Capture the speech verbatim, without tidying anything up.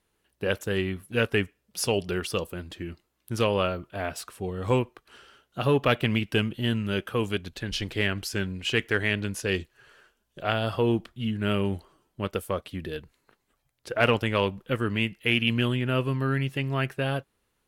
that they've that they've sold themselves into. Is all I ask for. I hope I hope I can meet them in the COVID detention camps and shake their hand and say, I hope you know what the fuck you did. I don't think I'll ever meet eighty million of them or anything like that.